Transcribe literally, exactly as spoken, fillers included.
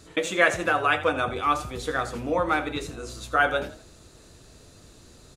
Make sure you guys hit that like button. That'll be awesome. If you're still around some more of my videos, hit the subscribe button.